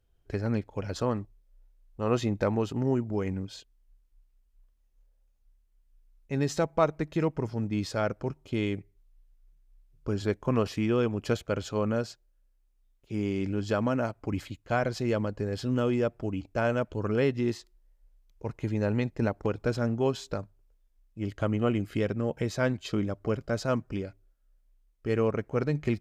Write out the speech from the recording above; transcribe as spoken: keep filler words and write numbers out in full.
pesan el corazón, no nos sintamos muy buenos. En esta parte quiero profundizar porque pues he conocido de muchas personas que los llaman a purificarse y a mantenerse en una vida puritana por leyes, porque finalmente la puerta es angosta y el camino al infierno es ancho y la puerta es amplia. Pero recuerden que el